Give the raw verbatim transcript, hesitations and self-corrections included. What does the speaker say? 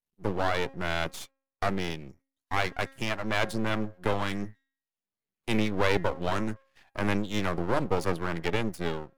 the Wyatt match. I mean, I, I can't imagine them going any way but one. And then, you know, the Rumbles, as we're going to get into,